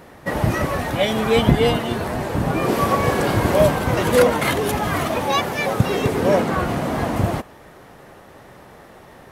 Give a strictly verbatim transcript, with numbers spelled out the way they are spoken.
Vieni, vieni, vieni. Oh, oh.